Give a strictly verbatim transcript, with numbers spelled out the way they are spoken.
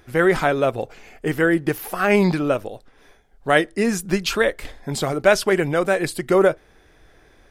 very high level, a very defined level, right, is the trick. And so the best way to know that is to go to